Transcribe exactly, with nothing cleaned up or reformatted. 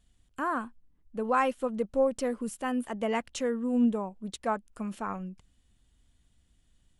Ah, the wife of the porter who stands at the lecture room door, which got confounded.